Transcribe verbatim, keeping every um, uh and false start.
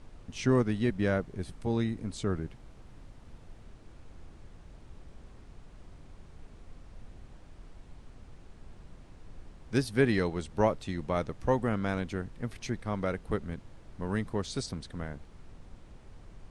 Ensure the yib-yab is fully inserted. This video was brought to you by the Program Manager, Infantry Combat Equipment, Marine Corps Systems Command.